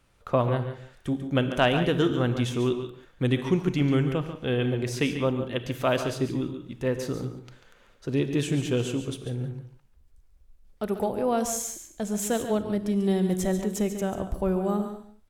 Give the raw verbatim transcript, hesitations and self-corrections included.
Konge. Du, man, der er ingen, der ved, hvordan de så ud. Men det er kun på de mønter, øh, man kan se, hvordan, at de faktisk har set ud i datiden. Så det, det synes jeg er super spændende. Og du går jo også altså selv rundt med din uh, metaldetektor og prøver